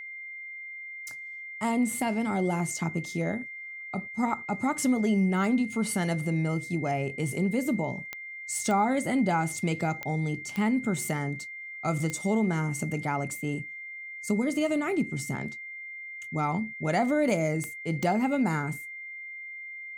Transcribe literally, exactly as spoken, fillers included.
And seven, our last topic here, appro- approximately ninety percent of the Milky Way is invisible. Stars and dust make up only ten percent of the total mass of the galaxy. So where's the other ninety percent? Well, whatever it is, it does have a mass